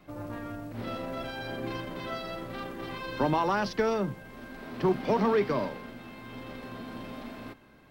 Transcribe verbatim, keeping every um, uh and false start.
From Alaska to Puerto Rico.